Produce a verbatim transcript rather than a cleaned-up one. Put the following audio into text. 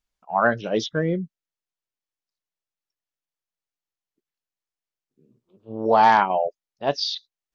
Orange ice cream? Wow. That's